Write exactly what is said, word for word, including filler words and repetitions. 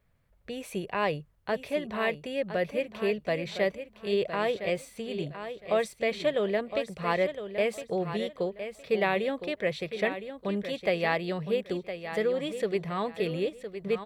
P C आई, अखिल भारतीय बधिर खेल परिषद ए आई एस सी डी और special Olympic Bharat S O B को खिलाड़ियों के प्रशिक्षण, उनकी तैयारियों हेतु जरूरी सुविधाओं के लिए वित्तीय